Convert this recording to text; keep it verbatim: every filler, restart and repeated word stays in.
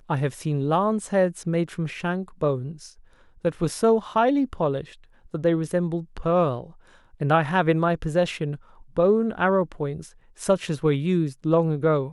I have seen lance heads made from shank bones that were so highly polished that they resembled pearl, and I have in my possession bone arrow points such as were used long ago.